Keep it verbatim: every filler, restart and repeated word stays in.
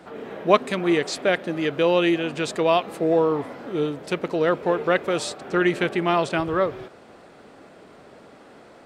What can we expect in the ability to just go out for the typical airport breakfast thirty, fifty miles down the road?